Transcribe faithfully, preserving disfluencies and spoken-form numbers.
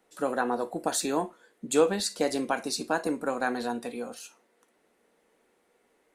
Programa d'ocupació, joves que hagin participat en programes anteriors.